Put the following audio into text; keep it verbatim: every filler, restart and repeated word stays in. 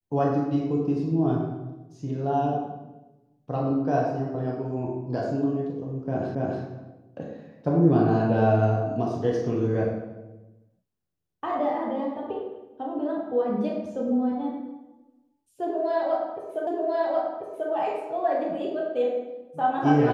wajib diikuti semua. Silat, pramuka sih yang paling aku nggak seneng itu pramuka. Kamu gimana? Ada masuk ekskul juga? Ada, ada, tapi kamu bilang wajib semuanya. Semua, semua, semua ekskul wajib diikutin sama satu Iya,